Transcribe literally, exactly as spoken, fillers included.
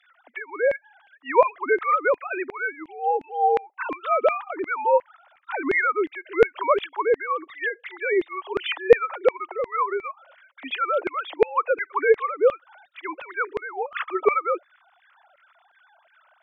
때문에 이왕 보낼 거라면 빨리 보내주고 뭐 감사하다 아니면 뭐 알맹이라도 이렇게 두 마리씩 보내면 그게 굉장히 그 서로 신뢰가 간다고 그러더라고요. 그래서 귀찮아하지 마시고 어차피 보낼 거라면 지금 당장 보내고 안 올 거라면